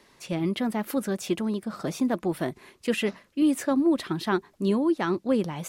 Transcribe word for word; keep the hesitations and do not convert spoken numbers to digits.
钱正在负责其中一个核心的部分，就是预测牧场上牛羊未来